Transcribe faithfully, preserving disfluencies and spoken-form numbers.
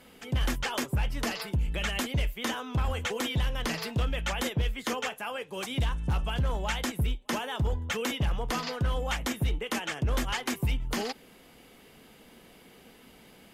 ina style zati zati gana nine filam bawe kulilanga ndati ndombe kwale bevi shoba tawe gorida apano wadizi wala bok turida mo pamono wadizi ndekana no hadisi